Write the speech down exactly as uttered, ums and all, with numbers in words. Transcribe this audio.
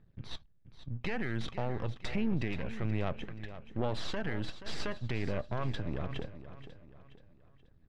Getters all obtain data from the object, while setters set data onto the object.